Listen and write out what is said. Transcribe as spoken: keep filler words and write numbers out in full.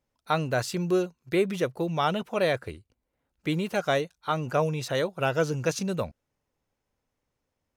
आं दासिमबो बे बिजाबखौ मानो फरायाखै, बेनि थाखाय आं गावनि सायाव रागा जोंगासिनो दं।